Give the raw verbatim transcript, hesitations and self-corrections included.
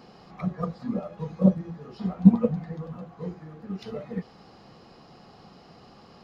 La cápsula atópata heterosexual, una heterosexual.